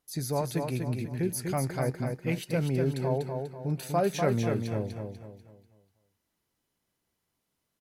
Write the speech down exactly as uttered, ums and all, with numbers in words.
Sie sorgte gegen die Pilzkrankheiten echter Mehltau und falscher Mehltau.